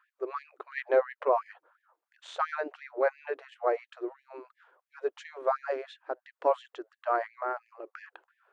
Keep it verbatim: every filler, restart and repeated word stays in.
The monk made no reply, but silently wended his way to the room where the two valets had deposited the dying man on a bed.